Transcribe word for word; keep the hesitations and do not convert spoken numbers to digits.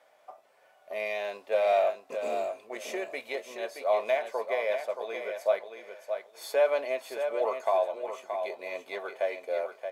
And, uh, and uh, we should be getting should this be on natural gas. On natural I believe gas. it's like, believe it's like seven inches seven water inches column water we should be getting in, give or take. Uh,